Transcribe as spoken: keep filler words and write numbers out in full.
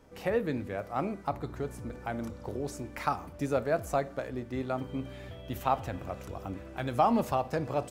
Kelvin-Wert an, abgekürzt mit einem großen K. Dieser Wert zeigt bei L E D-Lampen die Farbtemperatur an. Eine warme Farbtemperatur